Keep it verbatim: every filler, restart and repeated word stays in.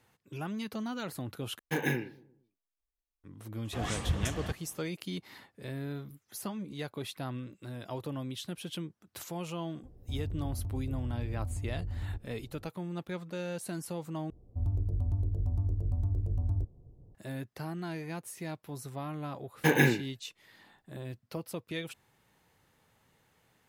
Dla mnie to nadal są troszkę w gruncie rzeczy, nie? Bo te historyjki y, są jakoś tam y, autonomiczne, przy czym tworzą jedną spójną narrację y, i to taką naprawdę sensowną. Y, ta narracja pozwala uchwycić y, to, co pierwszy